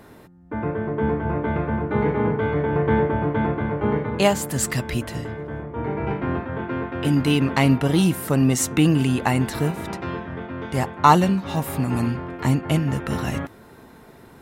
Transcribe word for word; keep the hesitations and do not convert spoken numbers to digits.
Erstes Kapitel, in dem ein Brief von Miss Bingley eintrifft, der allen Hoffnungen ein Ende bereitet.